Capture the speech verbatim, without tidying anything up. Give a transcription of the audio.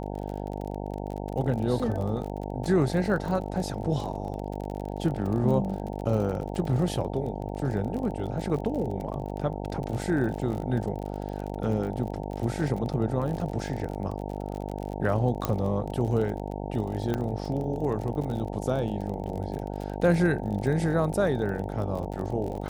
我感觉有可能就有些事儿他他想不好，就比如说、嗯、呃就比如说小动物，就人就会觉得它是个动物嘛，它它不是就那种呃就不不是什么特别重要，因为它不是人嘛，然后可能就会有一些这种疏忽，或者说根本就不在意这种东西。但是你真是让在意的人看到，比如说我